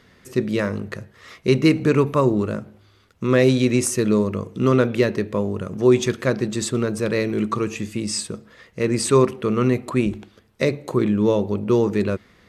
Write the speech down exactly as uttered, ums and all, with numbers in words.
veste bianca ed ebbero paura. Ma egli disse loro: non abbiate paura, voi cercate Gesù Nazareno, il crocifisso, è risorto, non è qui, ecco il luogo dove l'avete